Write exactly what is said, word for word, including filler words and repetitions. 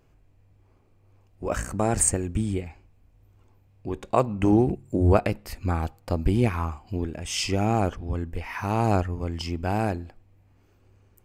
واخبار سلبية، وتقضوا وقت مع الطبيعة والاشجار والبحار والجبال.